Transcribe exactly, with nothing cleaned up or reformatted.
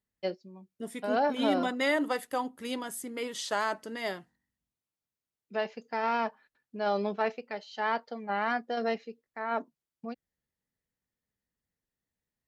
mesmo. Não fica um clima, Aham. né? Não vai ficar um clima assim meio chato, né? Vai ficar não, não vai ficar chato nada, vai ficar muito